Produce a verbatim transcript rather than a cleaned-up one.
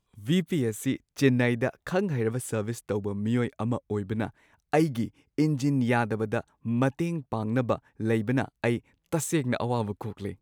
V. ꯄꯤ. ꯑꯁꯤ ꯆꯦꯟꯅꯥꯏꯗ ꯈꯪ-ꯍꯩꯔꯕ service ꯇꯧꯕ ꯃꯤꯑꯣꯏ ꯑꯃ ꯑꯣꯏꯕꯅ ꯑꯩꯒꯤ ꯏꯟꯖꯤꯟ ꯌꯥꯗꯕꯗ ꯃꯇꯦꯡ ꯄꯥꯡꯅꯕ ꯂꯩꯕꯅ ꯑꯩ ꯇꯁꯦꯡꯅ ꯑꯋꯥꯕ ꯀꯣꯛꯂꯦ ꯫